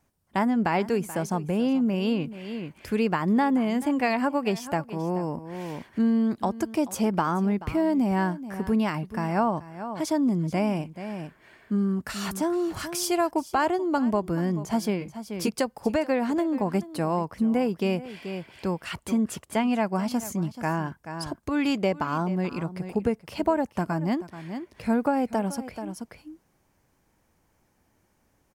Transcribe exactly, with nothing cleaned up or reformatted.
라는 말도 있어서 매일매일 둘이 만나는 생각을 하고 계시다고. 음, 어떻게 제 마음을 표현해야 그분이 알까요? 하셨는데 음, 가장 확실하고 빠른 방법은 사실 직접 고백을 하는 거겠죠. 근데 이게 또 같은 직장이라고 하셨으니까 섣불리 내 마음을 이렇게 고백해버렸다가는 결과에 따라서 굉장히